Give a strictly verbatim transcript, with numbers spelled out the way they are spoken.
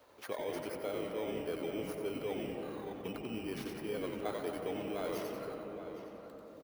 zur Ausgestaltung der Berufsbildung und universitären Fachrichtungen leistet.